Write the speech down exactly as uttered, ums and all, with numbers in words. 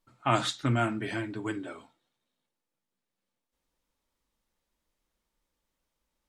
asked the man behind the window.